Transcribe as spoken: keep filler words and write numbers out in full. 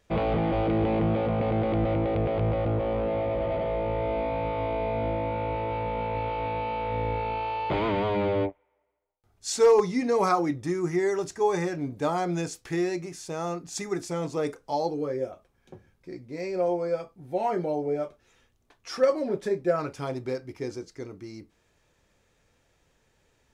So you know how we do here. Let's go ahead and dime this pig, sound, see what it sounds like all the way up. Okay, gain all the way up, volume all the way up. Treble I'm going to take down a tiny bit because it's going to be